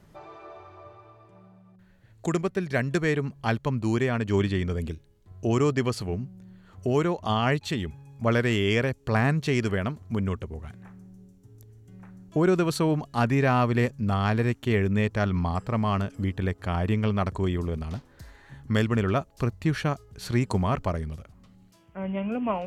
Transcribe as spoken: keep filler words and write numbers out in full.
കുടുംബത്തിൽ രണ്ടുപേരും അല്പം ദൂരെയാണ് ജോലി ചെയ്യുന്നതെങ്കിൽ ഓരോ ദിവസവും ഓരോ ആഴ്ചയും വളരെയേറെ പ്ലാൻ ചെയ്തു വേണം മുന്നോട്ട് പോകാൻ. ഓരോ ദിവസവും അതിരാവിലെ നാലരയ്ക്ക് എഴുന്നേറ്റാൽ മാത്രമാണ് വീട്ടിലെ കാര്യങ്ങൾ നടക്കുകയുള്ളൂ എന്നാണ് മെൽബണിലുള്ള പ്രത്യുഷ ശ്രീകുമാർ പറയുന്നത്. ഞങ്ങൾ